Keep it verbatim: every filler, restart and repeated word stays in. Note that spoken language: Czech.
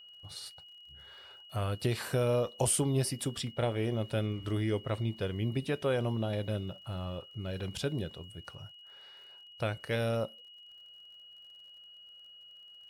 Těch osm měsíců přípravy na ten druhý opravný termín, byť je to jenom na jeden, na jeden předmět obvykle, tak